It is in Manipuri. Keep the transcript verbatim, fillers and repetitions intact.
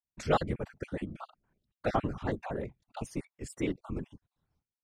ꯇ꯭ꯔꯥꯒꯤ ꯃꯊꯛꯇ ꯂꯩꯕ ꯇꯔꯥꯃꯉꯥ ꯍꯥꯏꯇꯥꯔꯦ ꯑꯁꯤ ꯏꯁꯇꯦꯠ ꯑꯃꯅꯤ꯫